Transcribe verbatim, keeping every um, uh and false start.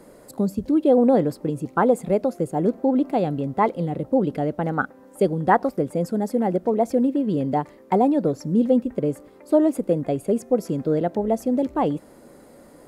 constituye uno de los principales retos de salud pública y ambiental en la República de Panamá. Según datos del Censo Nacional de Población y Vivienda, al año dos mil veintitrés, solo el setenta y seis por ciento de la población del país